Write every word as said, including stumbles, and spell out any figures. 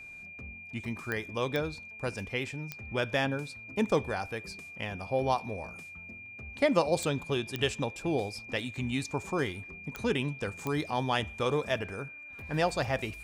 You can create logos, presentations, web banners, infographics, and a whole lot more. Canva also includes additional tools that you can use for free, including their free online photo editor, and they also have a